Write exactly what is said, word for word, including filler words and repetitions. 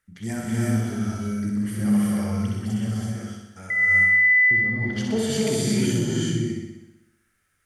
bien, bien de, de nous faire faire tout le temps plaisir. Euh, Vraiment, je pense aussi que c'est,